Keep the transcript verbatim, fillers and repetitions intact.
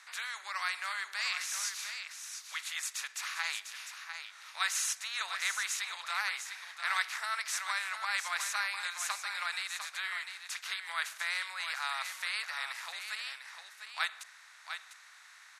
do what I know best, which is to take. I steal every single day, and I can't explain it away by saying that it's something that I needed to do to keep my family uh, fed and healthy. I, I